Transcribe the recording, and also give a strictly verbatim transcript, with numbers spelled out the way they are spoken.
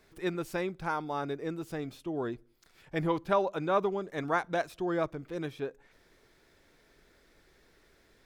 in the same timeline and in the same story. And he'll tell another one and wrap that story up and finish it.